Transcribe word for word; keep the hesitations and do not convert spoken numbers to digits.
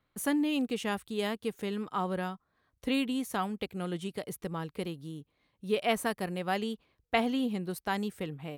سن نے انکشاف کیا کہ film Auro three D sound technology کا استعمال کرے گی یہ ایسا کرنے والی پہلی ہندوستانی فلم ہے۔